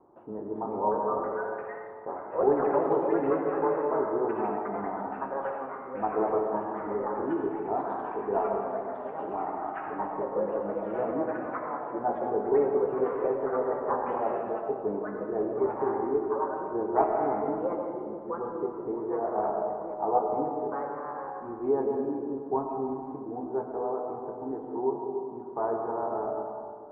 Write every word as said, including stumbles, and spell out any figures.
tinha de manual. Hoje então você mesmo pode fazer uma, uma, uma gravação de trilha, tá? Você grava uma, uma sequência na trilha e na trilha dois você faz a gravação da, da sequência. E aí você vê exatamente o que você fez a, a latência e vê ali em quantos milissegundos aquela latência começou e faz a